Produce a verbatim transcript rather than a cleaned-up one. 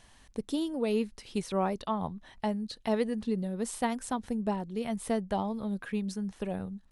The king waved his right arm, and, evidently nervous, sank something badly and sat down on a crimson throne.